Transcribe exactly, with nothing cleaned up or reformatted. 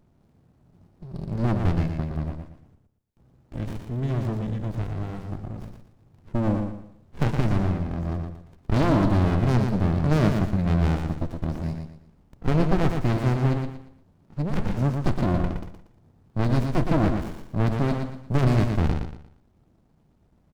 Jobban elmondom. És mi az, ami igazán láthatod? Hú, hát ez nem igazán. A jó oldalon, nem tudom, nagyon sok minden láthatott hozni. Amikor azt érzem, hogy hát ez az tök jó. Vagy ez tök jó. Vagy hogy van értelme.